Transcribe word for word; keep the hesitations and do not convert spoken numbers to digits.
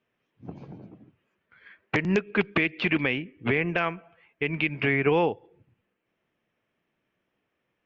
பெண்ணுக்குப் பேச்சுரிமை வேண்டாம் என்கின்றீரோ?